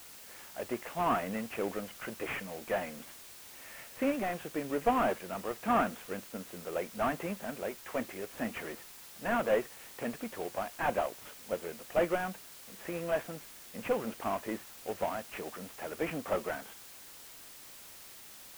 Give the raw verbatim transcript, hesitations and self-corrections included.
a decline in children's traditional games. Singing games have been revived a number of times, for instance in the late nineteenth and late twentieth centuries. Nowadays tend to be taught by adults, whether in the playground, in singing lessons, in children's parties or via children's television programs.